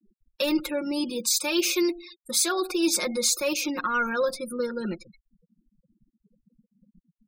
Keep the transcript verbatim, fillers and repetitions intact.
intermediate station, facilities at the station are relatively limited.